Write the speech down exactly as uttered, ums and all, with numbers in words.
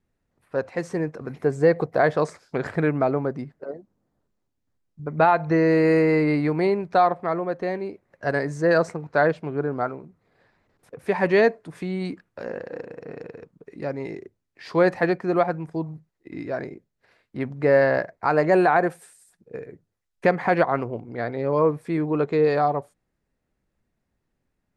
فتحس ان انت انت ازاي كنت عايش اصلا من غير المعلومه دي، فاهم؟ ب- بعد يومين تعرف معلومه تاني، انا ازاي اصلا كنت عايش من غير المعلومه دي. في حاجات وفي آه، يعني شويه حاجات كده الواحد المفروض يعني يبقى على الاقل عارف آه، كام حاجه عنهم. يعني هو في يقول لك ايه، يعرف